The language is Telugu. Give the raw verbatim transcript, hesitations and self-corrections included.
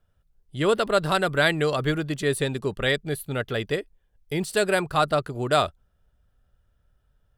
యువత ప్రధాన బ్రాండ్ను అభివృద్ధి చేసేందుకు ప్రయత్నిస్తున్నట్లయితే ఇన్స్టాగ్రామ్ ఖాతాకు కూడా